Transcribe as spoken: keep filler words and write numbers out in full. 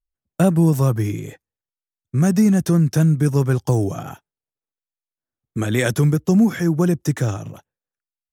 أبو ظبي مدينة تنبض بالقوة، مليئة بالطموح والابتكار،